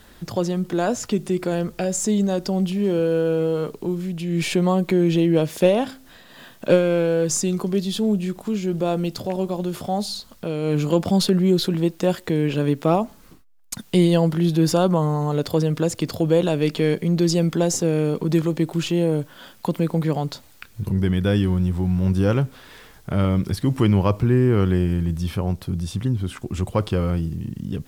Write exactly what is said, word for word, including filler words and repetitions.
Troisième place, qui était quand même assez inattendue euh, au vu du chemin que j'ai eu à faire. Euh, c'est une compétition où du coup je bats mes trois records de France. Euh, je reprends celui au soulevé de terre que j'avais pas. Et en plus de ça, ben, la troisième place qui est trop belle avec une deuxième place euh, au développé couché euh, contre mes concurrentes. Donc des médailles au niveau mondial. Euh, est-ce que vous pouvez nous rappeler euh, les, les différentes disciplines ? Parce que je, je crois qu'il y a, il y a